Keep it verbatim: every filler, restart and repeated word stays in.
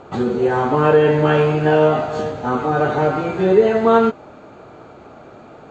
যদি আমারে মাইনা আমার হাবিবের মান